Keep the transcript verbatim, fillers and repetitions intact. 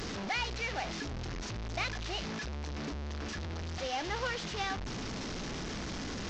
Ride your horse. That's it. Stay on the horse trail.